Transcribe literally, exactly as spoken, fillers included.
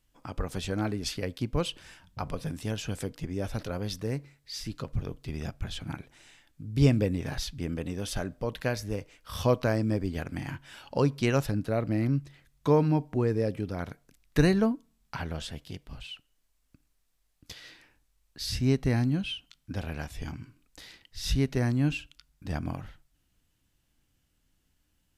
a profesionales y a equipos a potenciar su efectividad a través de psicoproductividad personal. Bienvenidas, bienvenidos al podcast de J M Villarmea. Hoy quiero centrarme en cómo puede ayudar Trello a los equipos. Siete años de relación, siete años de amor.